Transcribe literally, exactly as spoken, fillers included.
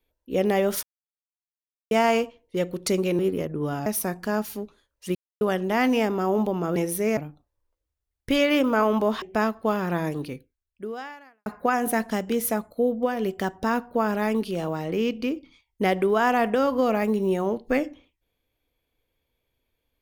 yanayofaa vya kutengeneza duara. Sakafu vikiwa ndani ya maumbo mawili. Pili, maumbo yapakwa rangi. Duara la kwanza kabisa kubwa likapakwa rangi ya waridi na duara dogo rangi nyeupe.